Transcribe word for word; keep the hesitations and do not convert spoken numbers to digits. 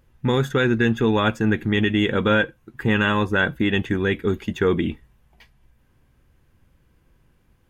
Most residential lots in the community abut canals that feed into Lake Okeechobee.